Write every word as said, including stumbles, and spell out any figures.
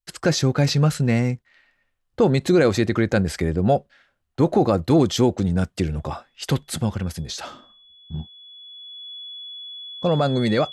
いくつか紹介しますね。とみっつぐらい教えてくれたんですけれども、どこがどうジョークになっているのか一つもわかりませんでした。この番組では